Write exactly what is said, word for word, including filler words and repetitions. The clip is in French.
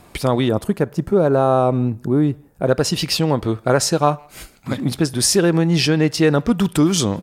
Putain, oui, un truc un petit peu à la... Oui, oui, à la Pacifiction un peu, à la Serra. Ouais. Une espèce de cérémonie jeune-étienne un peu douteuse,